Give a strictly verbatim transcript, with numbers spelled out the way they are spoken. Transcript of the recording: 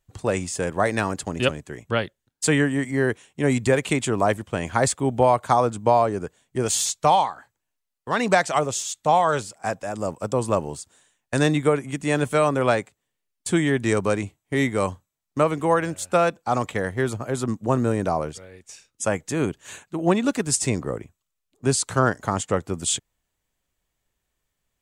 play, he said, right now in twenty twenty-three. Yep, right. So you're, you're, you're, you know, you dedicate your life. You're playing high school ball, college ball. You're the, you're the star. Running backs are the stars at that level, at those levels. And then you go to you get the N F L, and they're like, two-year deal, buddy. Here you go. Melvin Gordon, yeah. stud. I don't care. Here's here's a one million dollars. Right. It's like, dude, when you look at this team, Grody, this current construct of the